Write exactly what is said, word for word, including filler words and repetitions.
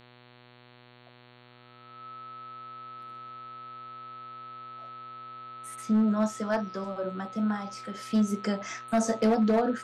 Sim, nossa, eu adoro matemática, física. Nossa, eu adoro